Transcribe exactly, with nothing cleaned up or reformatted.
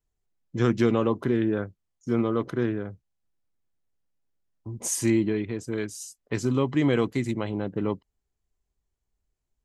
Yo, yo no lo creía, yo no lo creía. Sí, yo dije, eso es, eso es lo primero que hice, imagínate, lo